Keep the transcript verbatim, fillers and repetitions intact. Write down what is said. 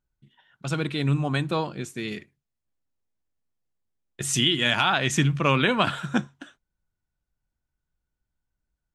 Vas a ver que en un momento, este, sí, ajá, es el problema.